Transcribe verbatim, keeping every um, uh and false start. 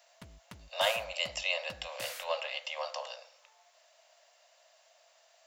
nine million three hundred two and two hundred eighty one thousand.